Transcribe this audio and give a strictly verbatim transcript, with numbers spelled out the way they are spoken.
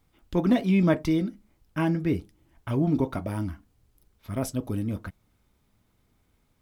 Pogna iwi matin, an be aumgo kabang'a. Faras nokone ni ok.